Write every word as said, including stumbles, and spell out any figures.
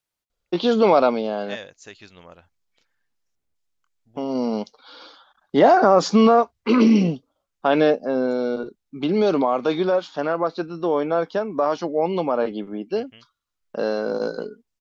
sekiz numara mı yani? Evet, sekiz numara. Bu Hmm. Yani aslında hani e, bilmiyorum, Arda Güler Fenerbahçe'de de oynarken daha çok on numara Hı gibiydi. hı. E,